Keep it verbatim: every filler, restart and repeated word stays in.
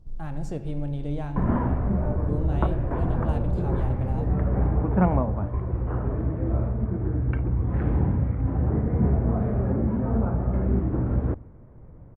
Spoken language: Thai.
อ่านหนังสือพิมพ์วันนี้หรือยังรู้ไหมเรื่องนั้นกลายเป็นข่าวใหญ่ไปแล้วกูทั้งเมาป่ะ